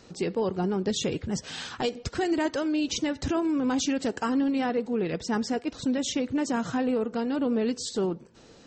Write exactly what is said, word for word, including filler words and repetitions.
ორგანო უნდა შეიქმნას. აი თქვენ რატომ მიიჩნევთ რომ მაშინ როცა კანონი არეგულირებს ამ საკითხს უნდა შეიქმნას ახალი ორგანო რომელიც